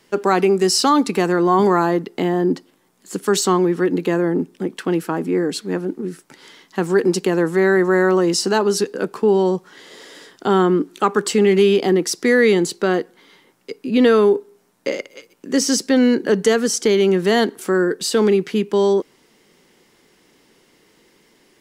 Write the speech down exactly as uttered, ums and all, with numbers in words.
Up writing this song together, Long Ride, and it's the first song we've written together in like twenty-five years. We haven't, we've have written together very rarely. So that was a cool um, opportunity and experience. But, you know, this has been a devastating event for so many people.